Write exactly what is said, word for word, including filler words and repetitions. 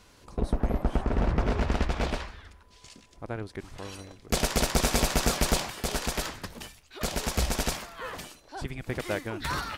close range. I thought it was good in far range, but... See if you can pick up that gun.